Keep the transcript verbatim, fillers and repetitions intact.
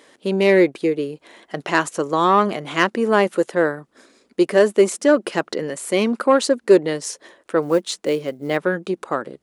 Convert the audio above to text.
He married Beauty and passed a long and happy life with her, because they still kept in the same course of goodness from which they had never departed.